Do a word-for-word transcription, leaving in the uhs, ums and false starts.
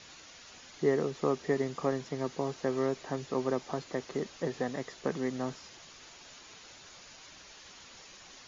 He had also appeared in court in Singapore several times over the past decade as an expert witness.